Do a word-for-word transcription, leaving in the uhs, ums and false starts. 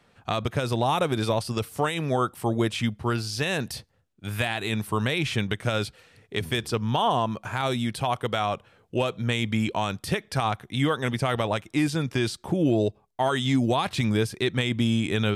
uh, because a lot of it is also the framework for which you present that information. Because if it's a mom, how you talk about what may be on TikTok, you aren't going to be talking about like, isn't this cool? Are you watching this? It may be in a